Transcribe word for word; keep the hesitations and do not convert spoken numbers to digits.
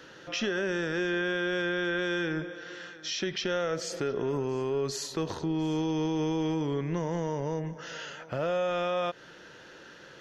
شکست استخونم